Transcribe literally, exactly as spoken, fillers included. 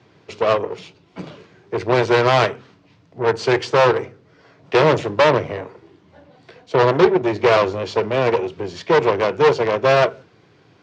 Others. It's Wednesday night. We're at six thirty. Dylan's from Birmingham. So when I meet with these guys and they say, man, I got this busy schedule, I got this, I got that.